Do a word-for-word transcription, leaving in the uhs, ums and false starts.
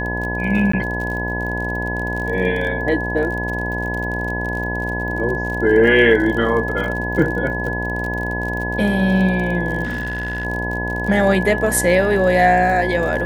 Eh, Esto. No sé, dime otra. Eh, me voy de paseo y voy a llevar